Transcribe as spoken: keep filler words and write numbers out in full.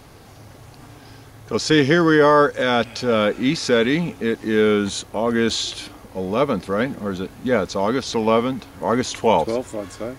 So see, here we are at uh, ECETI. It is August eleventh, right? Or is it? Yeah, it's August eleventh, August twelfth. twelfth, I'd say.